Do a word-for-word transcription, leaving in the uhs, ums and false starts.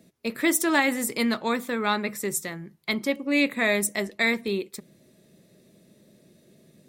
It crystallizes in the orthorhombic system, and typically occurs as earthy to